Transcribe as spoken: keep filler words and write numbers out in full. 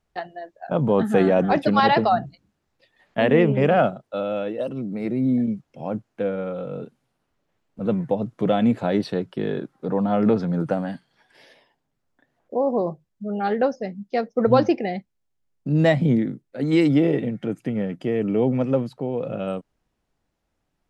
जानना था। अब बहुत सही हाँ। आदमी और चुना है तुम्हारा तुमने। कौन है? अरे मेरा हम्म। अ, यार मेरी बहुत अ, मतलब बहुत पुरानी ख्वाहिश है कि रोनाल्डो से मिलता मैं। ओहो, रोनाल्डो से क्या फुटबॉल हम्म। सीख रहे हैं? नहीं, ये ये इंटरेस्टिंग है कि लोग मतलब उसको